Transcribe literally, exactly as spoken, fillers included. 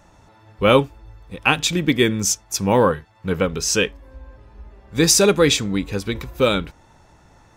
Well, it actually begins tomorrow, November sixth. This celebration week has been confirmed